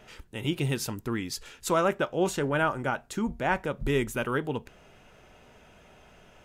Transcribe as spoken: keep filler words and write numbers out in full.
and he can hit some threes. So I like that Olshey went out and got two backup bigs that are able to